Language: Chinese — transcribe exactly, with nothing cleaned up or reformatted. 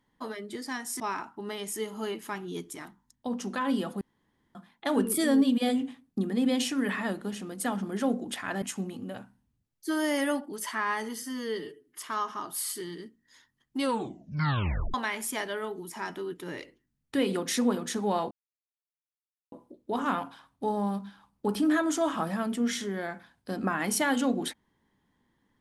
我们就算是话，我们也是会放椰浆。哦，煮咖喱也会。哎，我记得嗯嗯，那边你们那边是不是还有一个什么叫什么肉骨茶的出名的？对，肉骨茶就是超好吃。你有马来西亚的肉骨茶，对不对？对，有吃过，有吃过。我好像我我听他们说，好像就是呃，马来西亚的肉骨茶。